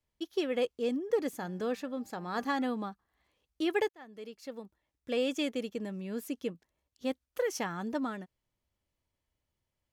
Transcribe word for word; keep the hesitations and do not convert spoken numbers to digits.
എനിക്കിവിടെ എന്തൊരു സന്തോഷവും സമാധാനവുമാ. ഇവിടത്തെ അന്തരീക്ഷവും പ്ലേ ചെയ്തിരിക്കുന്ന മ്യൂസിക്കും എത്ര ശാന്തമാണ്.